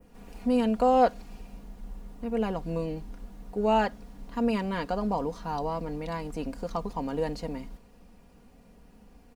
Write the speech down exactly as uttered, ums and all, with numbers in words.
ไม่งั้นก็ไม่เป็นไรหรอกมึงกูว่าถ้าไม่งั้นน่ะก็ต้องบอกลูกค้าว่ามันไม่ได้จริงๆคือเขาเพิ่งขอมาเลื่อนใช่ไหม